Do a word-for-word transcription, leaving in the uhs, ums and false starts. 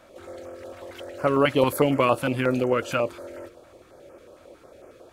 have a regular foam bath in here in the workshop.